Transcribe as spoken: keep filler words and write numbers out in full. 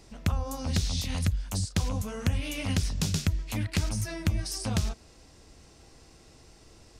All this shit is overrated. Here comes the new stuff.